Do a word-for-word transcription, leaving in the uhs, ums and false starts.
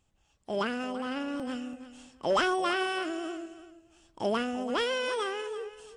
La la la la la la la.